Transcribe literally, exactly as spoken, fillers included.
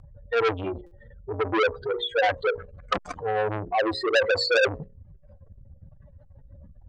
energy, we will be able to extract it. Um, obviously, like I said,